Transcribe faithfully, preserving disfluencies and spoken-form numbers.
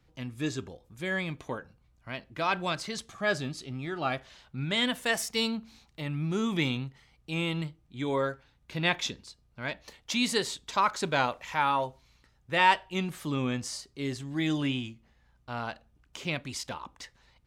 and visible. Very important. Right? God wants his presence in your life manifesting and moving in your connections. All right? Jesus talks about how that influence is really uh, can't be stopped.